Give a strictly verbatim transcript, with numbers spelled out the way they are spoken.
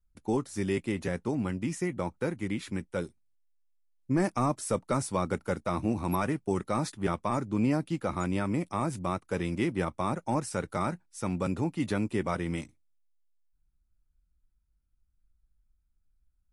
Coat जिले के जैतो मंडी से डॉक्टर गिरीश मित्तल। मैं आप सबका स्वागत करता हूं हमारे पॉडकास्ट व्यापार दुनिया की कहानियां में। आज बात करेंगे व्यापार और सरकार संबंधों की जंग के बारे में।